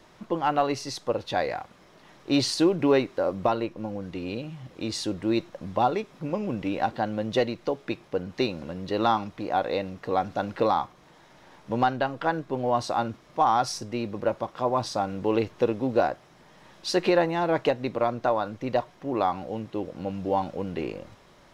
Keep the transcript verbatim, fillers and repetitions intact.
penganalisis percaya. Isu duit balik mengundi, isu duit balik mengundi akan menjadi topik penting menjelang P R N Kelantan kelak. Memandangkan penguasaan P A S di beberapa kawasan boleh tergugat, sekiranya rakyat di perantauan tidak pulang untuk membuang undi.